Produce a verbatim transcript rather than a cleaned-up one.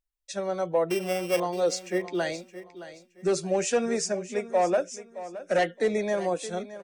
when a body moves along a straight line, this motion we simply call as rectilinear motion,